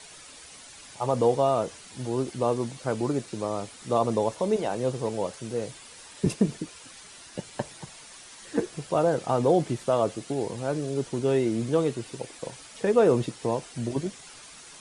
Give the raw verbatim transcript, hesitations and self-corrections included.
아마 너가 모르 나도 잘 모르겠지만 너 아마 너가 서민이 아니어서 그런 것 같은데 족발은 아 너무 비싸가지고 한 이거 도저히 인정해 줄 수가 없어. 최고의 음식 조합 모두